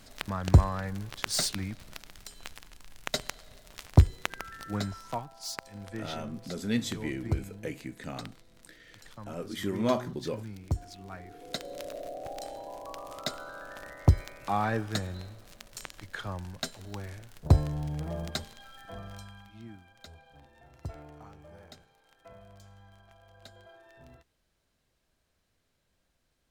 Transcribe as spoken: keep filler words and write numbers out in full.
my mind to sleep. When thoughts and visions um, there's an interview with A Q Khan, uh, which is a remarkable doc. I then become aware. You are there.